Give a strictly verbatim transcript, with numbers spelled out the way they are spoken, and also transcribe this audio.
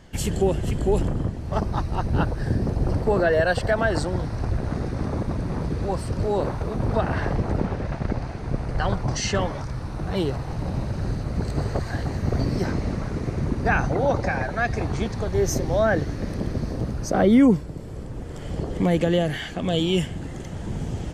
Ficou, ficou. Ficou, galera. Acho que é mais um. Ficou, ficou. Opa! Dá um puxão. Aí, ó. Aí, ó. Agarrou, cara. Não acredito que eu dei esse mole. Saiu. Calma aí, galera. Calma aí.